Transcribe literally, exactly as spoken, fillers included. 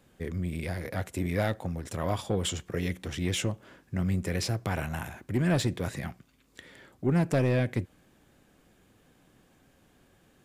eh, mi actividad como el trabajo, esos proyectos, y eso no me interesa para nada. Primera situación, una tarea que